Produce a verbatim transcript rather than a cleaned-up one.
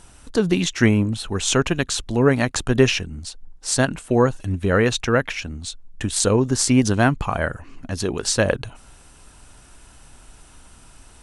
Most of these dreams were certain exploring expeditions sent forth in various directions to sow the seeds of empire, as it was said.